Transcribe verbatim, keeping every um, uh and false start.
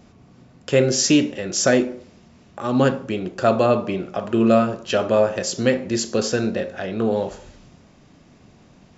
Ken Seet and Shaikh Ahmad Bin Bakar Bin Abdullah Jabbar has Met This Person that I know of